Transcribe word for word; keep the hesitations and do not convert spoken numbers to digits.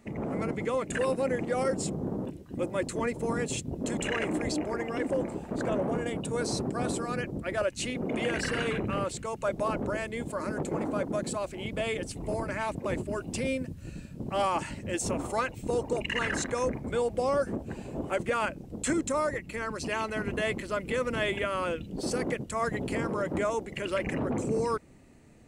I'm going to be going twelve hundred yards with my twenty-four inch two twenty-three sporting rifle. It's got a one and eight twist suppressor on it. I got a cheap B S A uh, scope I bought brand new for one hundred twenty-five bucks off of eBay. It's four and a half by fourteen. Uh, it's a front focal plane scope, mill bar. I've got two target cameras down there today because I'm giving a uh, second target camera a go because I can record